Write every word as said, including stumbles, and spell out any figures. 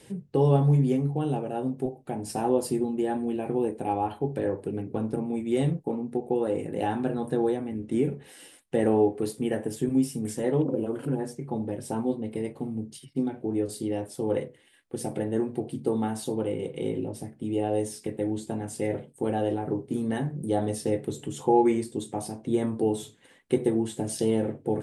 Todo va muy bien, Juan. La verdad, un poco cansado. Ha sido un día muy largo de trabajo, pero pues me encuentro muy bien, con un poco de, de hambre, no te voy a mentir. Pero pues mira, te soy muy sincero. De la última vez que conversamos me quedé con muchísima curiosidad sobre, pues aprender un poquito más sobre eh, las actividades que te gustan hacer fuera de la rutina. Llámese, pues tus hobbies, tus pasatiempos, qué te gusta hacer, por